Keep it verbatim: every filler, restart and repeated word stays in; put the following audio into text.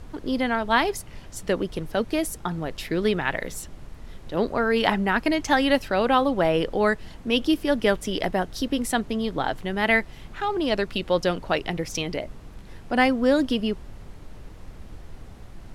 need in our lives so that we can focus on what truly matters. Don't worry, I'm not going to tell you to throw it all away or make you feel guilty about keeping something you love, no matter how many other people don't quite understand it. But I will give you